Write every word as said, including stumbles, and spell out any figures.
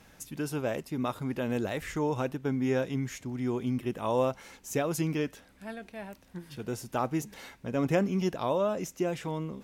Es ist wieder soweit, wir machen wieder eine Live-Show. Heute bei mir im Studio Ingrid Auer. Servus Ingrid. Hallo Gerhard. Schön, dass du da bist. Meine Damen und Herren, Ingrid Auer ist ja schon